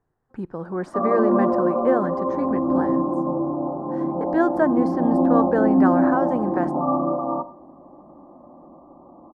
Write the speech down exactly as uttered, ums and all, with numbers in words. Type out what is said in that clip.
people who are severely mentally ill into treatment plans. It builds on Newsom's twelve billion dollars housing investment.